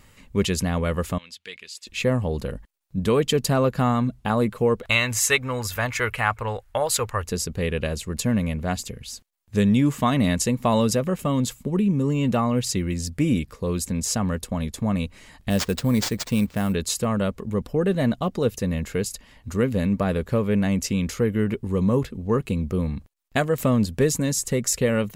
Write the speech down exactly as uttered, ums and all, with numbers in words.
which is now Everphone's biggest shareholder. Deutsche Telekom, Alicorp, and Signal's venture capital also participated as returning investors. The new financing follows Everphone's forty million dollars Series B closed in summer twenty twenty, as the twenty sixteen founded startup reported an uplift in interest driven by the COVID nineteen triggered remote working boom. Everphone's business takes care of